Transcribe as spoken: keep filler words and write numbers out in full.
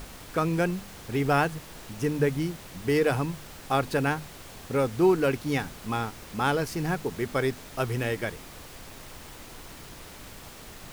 कङ्गन, रिवाज, जिन्दगी, बेरहम, अर्चना र दो लडकियाँमा माला सिन्हाको विपरीत अभिनय गरे।